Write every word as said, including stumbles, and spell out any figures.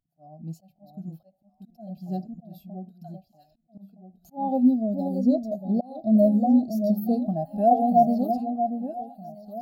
Euh, mais ça, je pense que je vous ferai tout un épisode dessus. Tout un épisode. Donc, pour en revenir au regard des autres, là, on a vu ce qui fait qu'on a peur du regard des autres.